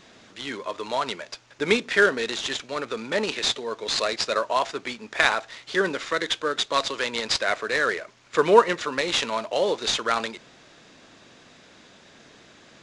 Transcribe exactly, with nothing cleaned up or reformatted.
view of the monument. The Meade Pyramid is just one of the many historical sites that are off the beaten path here in the Fredericksburg, Spotsylvania, and Stafford area. For more information on all of the surrounding